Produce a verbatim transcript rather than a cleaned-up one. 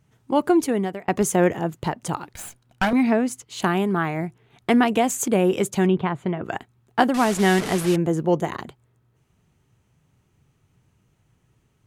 Welcome to another episode of Pep Talks. I'm your host, Cheyenne Meyer, and my guest today is Tony Casanova, otherwise known as the Invisible Dad.